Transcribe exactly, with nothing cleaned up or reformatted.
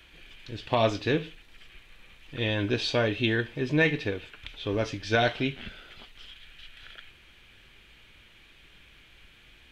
is positive and this side here is negative. So that's exactly